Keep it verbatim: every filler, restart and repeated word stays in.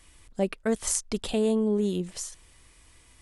like Earth's decaying leaves.